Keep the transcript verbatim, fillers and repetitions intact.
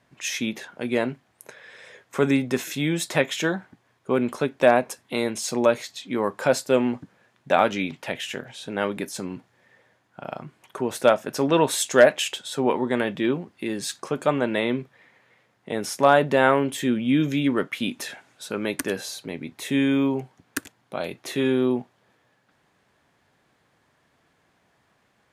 sheet again. For the diffuse texture, go ahead and click that and select your custom dodgy texture. So now we get some uh, cool stuff. It's a little stretched, so what we're going to do is click on the name and slide down to U V repeat. So make this maybe two by two.